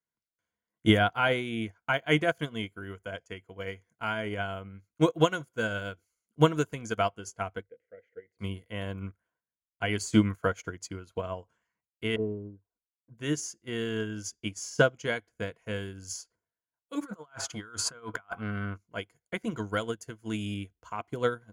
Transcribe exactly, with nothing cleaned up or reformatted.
Yeah, I I I definitely agree with that takeaway. I, um w one of the one of the things about this topic that frustrates me, and I assume frustrates you as well, is this is a subject that has, over the last year or so, gotten, like, I think relatively popular,